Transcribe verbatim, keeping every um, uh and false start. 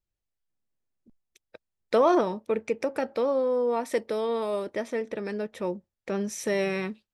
Todo, porque toca todo, hace todo, te hace el tremendo show. Entonces.